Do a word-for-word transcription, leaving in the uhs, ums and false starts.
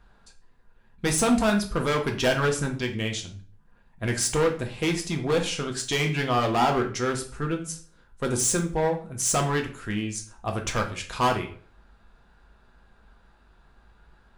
may sometimes provoke a generous indignation, and extort the hasty wish of exchanging our elaborate jurisprudence for the simple and summary decrees of a Turkish Cadi.